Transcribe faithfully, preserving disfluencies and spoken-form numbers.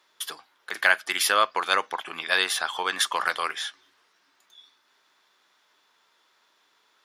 que caracterizaba por dar oportunidades a jóvenes corredores.